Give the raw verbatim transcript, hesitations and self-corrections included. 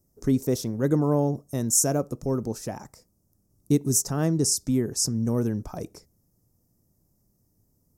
pre-fishing rigmarole, and set up the portable shack. It was time to spear some northern pike.